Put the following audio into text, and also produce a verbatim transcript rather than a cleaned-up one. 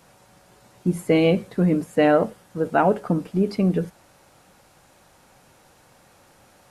He said to himself without completing the